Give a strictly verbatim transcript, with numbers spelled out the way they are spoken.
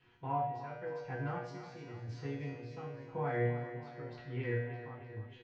While his efforts had not succeeded in saving the sum required in his first year, he thought too much.